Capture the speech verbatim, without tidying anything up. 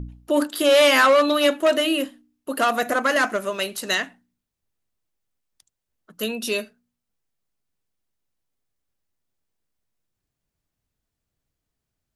Porque ela não ia poder ir. Porque ela vai trabalhar, provavelmente, né? Entendi.